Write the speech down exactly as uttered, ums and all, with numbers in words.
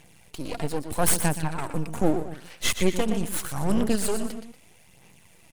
die, also Prostata und Co. Spielt denn die Frauen gesund?